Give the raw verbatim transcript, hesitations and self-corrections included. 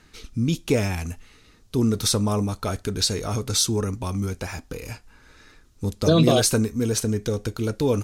Mikään tunnetussa maailmankaikkeudessa ei aiheuta suurempaa myötähäpeää. Mutta mielestäni, mielestäni te olette kyllä tuon